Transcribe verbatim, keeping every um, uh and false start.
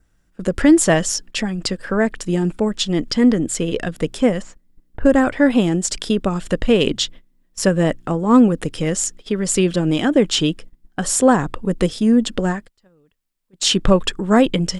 The princess, trying to correct the unfortunate tendency of the kiss, put out her hands to keep off the page, so that, along with the kiss, he received on the other cheek a slap with the huge black toad, which she poked right into